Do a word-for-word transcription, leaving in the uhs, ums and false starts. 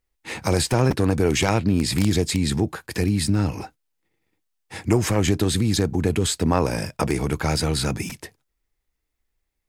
Ale stále to nebyl žádný zvířecí zvuk, který znal. Doufal, že to zvíře bude dost malé, aby ho dokázal zabít.